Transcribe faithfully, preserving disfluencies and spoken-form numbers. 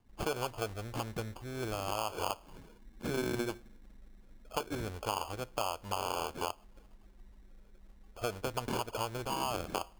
เพื่อนของผมผมทำเต็มที่แล้วครับคือคนอื่นกะเขาจะตัดมาครับผมจะบังคับเขาไม่ได้ครับ